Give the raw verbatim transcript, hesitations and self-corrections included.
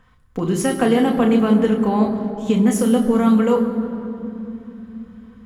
புதுசா கல்யாணம் பண்ணி வந்திருக்கோம், என்ன சொல்ல போறாங்களோ?